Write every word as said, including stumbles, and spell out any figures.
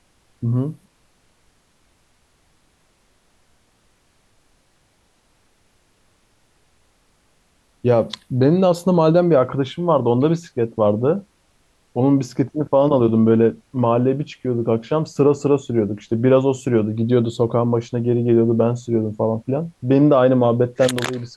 Hı hı. Ya benim de aslında mahalleden bir arkadaşım vardı. Onda bisiklet vardı. Onun bisikletini falan alıyordum böyle mahalleye bir çıkıyorduk akşam sıra sıra sürüyorduk. İşte biraz o sürüyordu. Gidiyordu sokağın başına geri geliyordu ben sürüyordum falan filan. Benim de aynı muhabbetten dolayı